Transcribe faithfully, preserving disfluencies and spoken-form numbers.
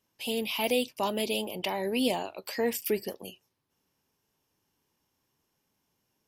pain, headache, vomiting, and diarrhea occur frequently.